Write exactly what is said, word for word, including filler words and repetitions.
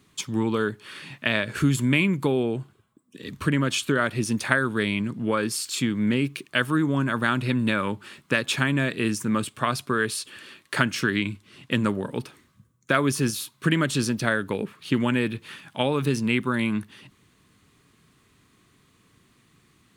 ruler, uh, whose main goal pretty much throughout his entire reign was to make everyone around him know that China is the most prosperous country in the world. That was his pretty much his entire goal. He wanted all of his neighboring